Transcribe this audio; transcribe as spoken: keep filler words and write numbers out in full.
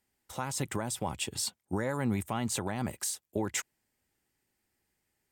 Classic dress watches, rare and refined ceramics, or tr-